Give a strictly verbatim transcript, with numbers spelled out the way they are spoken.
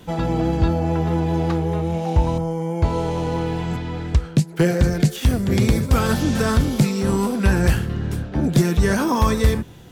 پلک میبندم میونه گریه های